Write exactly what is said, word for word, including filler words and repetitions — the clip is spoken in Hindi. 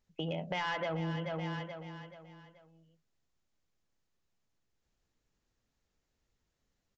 ठीक है, मैं आ जाऊंगी, आ जाऊंगी, आ जाऊंगी, आ जाऊंगी।